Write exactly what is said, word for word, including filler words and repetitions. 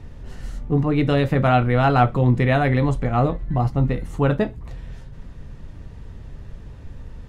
Un poquito de F para el rival, la countereada que le hemos pegado, bastante fuerte.